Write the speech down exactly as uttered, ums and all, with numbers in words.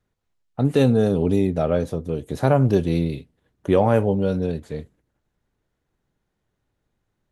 한때는 우리나라에서도 이렇게 사람들이 그 영화에 보면은 이제